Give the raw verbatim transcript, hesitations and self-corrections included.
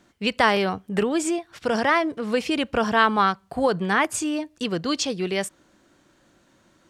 Вітаю, друзі! В програмі в ефірі програма «Код нації» і ведуча Юлія.